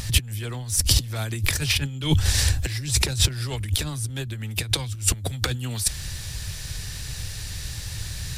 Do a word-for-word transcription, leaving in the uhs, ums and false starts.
C'est une violence qui va aller crescendo jusqu'à ce jour du quinze mai deux mille quatorze où son compagnon